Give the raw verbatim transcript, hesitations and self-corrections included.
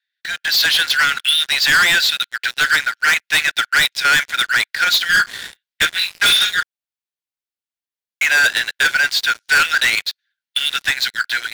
good decisions around all of these areas so that we're delivering the right thing at the right time for the right customer. And we know we're data and evidence to validate all the things that we're doing.